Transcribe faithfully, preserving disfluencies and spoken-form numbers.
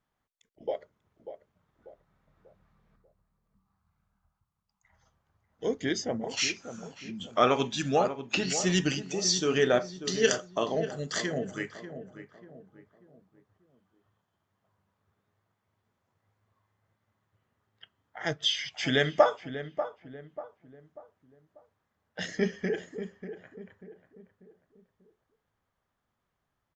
Ouais, ouais, ouais. Ok, ça marche. Alors dis-moi, quelle célébrité serait la pire à rencontrer en vrai? Ah, tu, tu l'aimes pas?